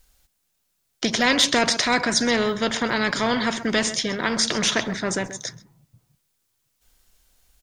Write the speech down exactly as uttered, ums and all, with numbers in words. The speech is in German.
Die Kleinstadt Tarker's Mill wird von einer grauenhaften Bestie in Angst und Schrecken versetzt.